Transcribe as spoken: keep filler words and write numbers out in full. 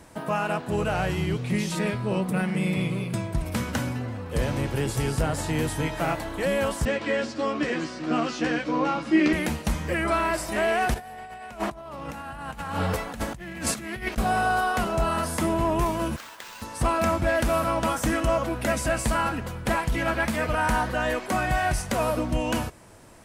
Para por aí o que chegou pra mim. É, nem precisa se explicar, porque eu sei que esse começo não chegou ao fim. E vai ser demorar. Esticou o assunto. Só não beijou, não vacilou, porque cê sabe que aqui na minha quebrada eu conheço todo mundo.